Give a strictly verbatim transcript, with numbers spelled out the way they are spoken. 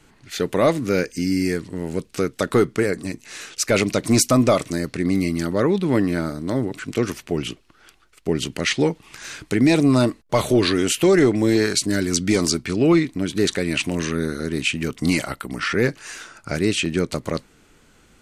Все правда, и вот такое, скажем так, нестандартное применение оборудования, оно, в общем, тоже в пользу, в пользу пошло. Примерно похожую историю мы сняли с бензопилой, но здесь, конечно, уже речь идет не о камыше, а речь идет о